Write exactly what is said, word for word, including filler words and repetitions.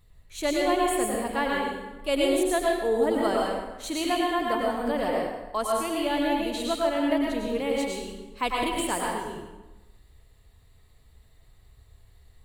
शनिवारी संध्याकाळी केनिंग्स्टन ओव्हलवर श्रीलंका दमन करत ऑस्ट्रेलियाने विश्वकरंडक जिंकण्याची हॅट्ट्रिक साधली.